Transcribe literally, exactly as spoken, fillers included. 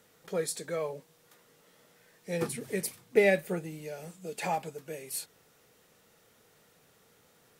place to go, and it's it's bad for the uh, the top of the base.